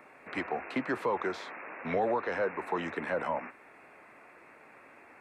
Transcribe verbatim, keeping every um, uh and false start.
People, keep your focus. More work ahead before you can head home.